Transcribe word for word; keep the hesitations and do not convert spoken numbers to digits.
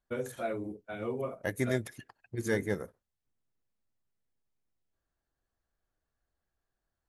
بس هو هو اكيد انت في حاجة زي كده.